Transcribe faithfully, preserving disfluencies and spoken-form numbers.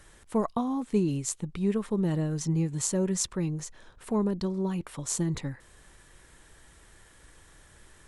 For all these, the beautiful meadows near the Soda Springs form a delightful center.